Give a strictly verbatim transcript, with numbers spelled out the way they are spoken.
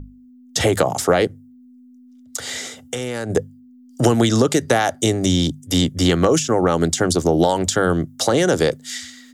take off, right? And when we look at that in the, the, the emotional realm in terms of the long-term plan of it,